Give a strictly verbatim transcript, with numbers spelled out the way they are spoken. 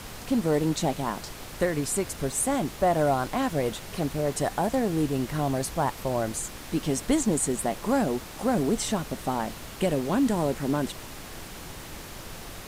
Converting checkout, thirty-six percent better on average compared to other leading commerce platforms. Because businesses that grow, grow with Shopify. Get a one dollar per month